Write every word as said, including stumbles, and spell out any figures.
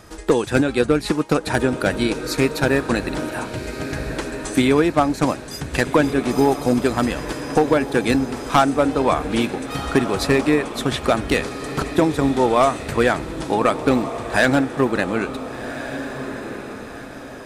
또 저녁 여덟 시부터 자정까지 세 차례 보내드립니다. 브이오에이 방송은 객관적이고 공정하며 포괄적인 한반도와 미국 그리고 세계 소식과 함께 각종 정보와 교양, 오락 등 다양한 프로그램을